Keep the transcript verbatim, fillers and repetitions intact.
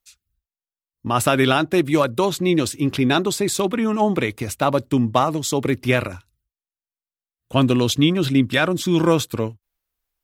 Más adelante vio a dos niños inclinándose sobre un hombre que estaba tumbado sobre tierra. Cuando los niños limpiaron su rostro,